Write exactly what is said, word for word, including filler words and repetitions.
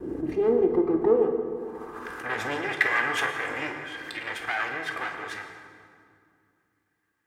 Fiel de Coca-Cola. Los niños quedaron sorprendidos y los padres cuando se